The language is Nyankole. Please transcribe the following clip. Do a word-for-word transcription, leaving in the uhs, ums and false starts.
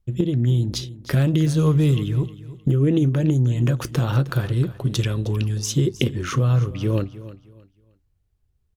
ebiri mingi kandi izooba eryo nyowe nimba ninyenda kutaaha kare kugira ngu nyozye ebijwaro byona.